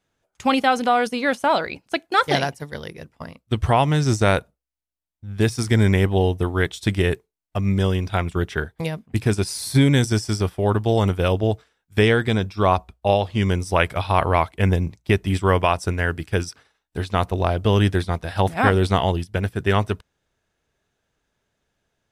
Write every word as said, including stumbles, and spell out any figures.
twenty thousand dollars a year salary. It's like nothing. Yeah, that's a really good point. The problem is, is that this is going to enable the rich to get a million times richer. Yep. Because as soon as this is affordable and available, they are going to drop all humans like a hot rock and then get these robots in there because there's not the liability, there's not the healthcare, yeah. there's not all these benefits. They don't have to